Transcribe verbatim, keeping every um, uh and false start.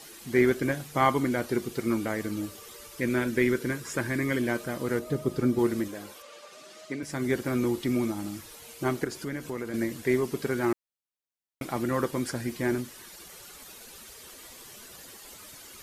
ദൈവത്തിന് പാപമില്ലാത്തൊരു പുത്രനുണ്ടായിരുന്നു. എന്നാൽ ദൈവത്തിന് സഹനങ്ങളില്ലാത്ത ഒരൊറ്റ പുത്രൻ പോലുമില്ല. ഇന്ന് സങ്കീർത്തനം നൂറ്റിമൂന്നാണ്. നാം ക്രിസ്തുവിനെ പോലെ തന്നെ ദൈവപുത്രരാണ്. അവനോടൊപ്പം സഹിക്കാനും